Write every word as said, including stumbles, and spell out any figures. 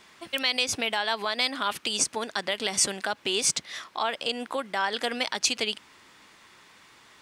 फिर मैंने इसमें डाला one and half tea spoon अदरक लहसुन का पेस्ट और इनको डालकर मैं अच्छी तरीके